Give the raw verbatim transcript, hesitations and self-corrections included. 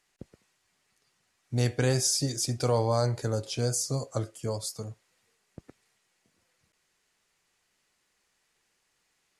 Nei pressi si trova anche l'accesso al chiostro.